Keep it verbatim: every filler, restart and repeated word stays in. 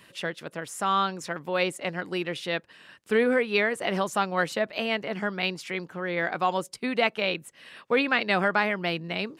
church with her songs, her voice, and her leadership through her years at Hillsong Worship and in her mainstream career of almost two decades, where you might know her by her maiden name,